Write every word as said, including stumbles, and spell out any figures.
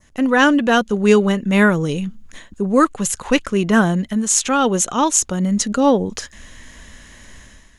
and round about the wheel went merrily. The work was quickly done, and the straw was all spun into gold.